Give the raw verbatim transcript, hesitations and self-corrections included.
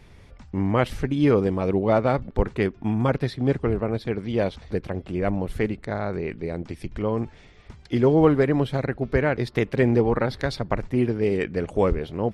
Más frío de madrugada, porque martes y miércoles van a ser días de tranquilidad atmosférica, de, de anticiclón, y luego volveremos a recuperar este tren de borrascas a partir de, del jueves, ¿no?